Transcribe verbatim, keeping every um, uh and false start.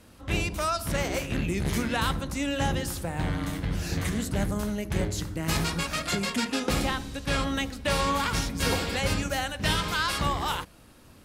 People say live your life until love is found, 'cause love only gets you down. Take a look at the girl next door. She's a player and a dumb boy.